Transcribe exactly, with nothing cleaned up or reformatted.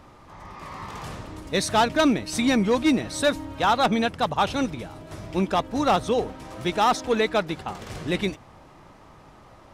इस कार्यक्रम में सीएम योगी ने सिर्फ ग्यारह मिनट का भाषण दिया। उनका पूरा जोर विकास को लेकर दिखा, लेकिन